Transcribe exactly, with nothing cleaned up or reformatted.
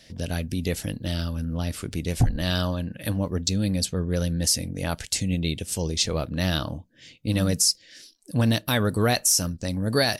that I'd be different now and life would be different now. And, and what we're doing is we're really missing the opportunity to fully show up now. You know, it's when I regret something, regret